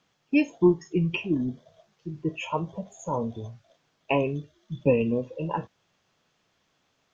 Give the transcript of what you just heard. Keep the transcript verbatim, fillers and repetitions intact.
His books include "Keep the Trumpets Sounding" and "Burners and Others".